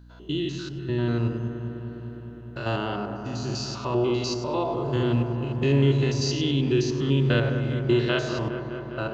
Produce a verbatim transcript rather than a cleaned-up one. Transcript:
if and uh, this is how it's open, then you can see in the screen that it has some